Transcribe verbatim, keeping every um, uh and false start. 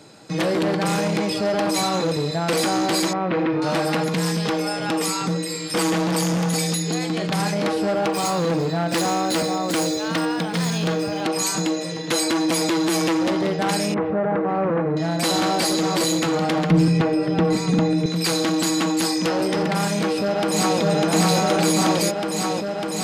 जयनायेश्वर मावलीनाथ जयनायेश्वर मावलीनाथ जयनायेश्वर मावलीनाथ जयनायेश्वर मावलीनाथ